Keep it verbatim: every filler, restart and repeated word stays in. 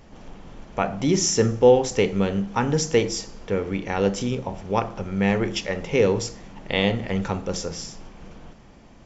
but this simple statement understates the reality of what A marriage entails and encompasses